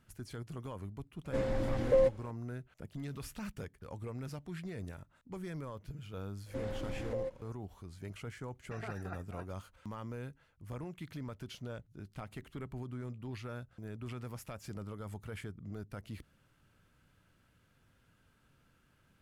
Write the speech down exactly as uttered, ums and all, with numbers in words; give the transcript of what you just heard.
inwestycjach drogowych, bo tutaj mamy ogromny taki niedostatek, ogromne zapóźnienia, bo wiemy o tym, że zwiększa się ruch, zwiększa się obciążenie na drogach. Mamy warunki klimatyczne takie, które powodują duże, duże dewastacje na drogach w okresie takich